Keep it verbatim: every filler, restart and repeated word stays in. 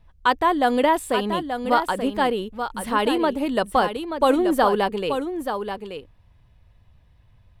आता लंगडा सैनिक व अधिकारी झाडीमध्ये लपत पळून जाऊ लागले.